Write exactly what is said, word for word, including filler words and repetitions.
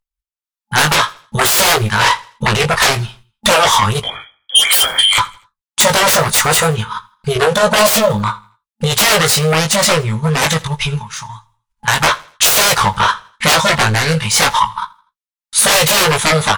来吧，我需要你的爱，我离不开你，对我好一点。这都是我求求你了，你能多关心我吗？你这样的行为就像女巫拿着毒苹果说，来吧，吃一口吧，然后把男人给吓跑了。虽然这样的方法